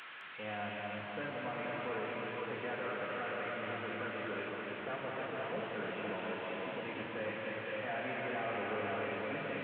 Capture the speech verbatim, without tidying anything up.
and spend the money and put it together and try to make things different, because it sounds like it's a culture issue almost. People need to say, hey, I need to get out of the roadway.